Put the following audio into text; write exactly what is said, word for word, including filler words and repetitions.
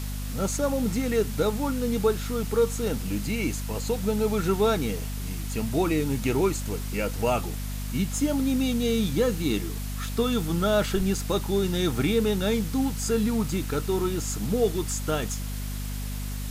На самом деле довольно небольшой процент людей способны на выживание, и тем более на геройство и отвагу. И тем не менее я верю, что и в наше неспокойное время найдутся люди, которые смогут стать